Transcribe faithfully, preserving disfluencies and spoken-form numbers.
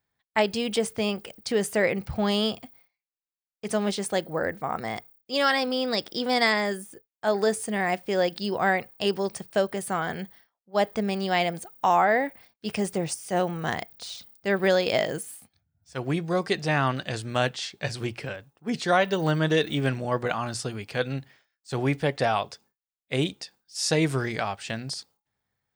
I do just think to a certain point, it's almost just like word vomit. You know what I mean? Like, even as a listener, I feel like you aren't able to focus on what the menu items are because there's so much. There really is. So we broke it down as much as we could. We tried to limit it even more, but honestly, we couldn't. So we picked out eight savory options,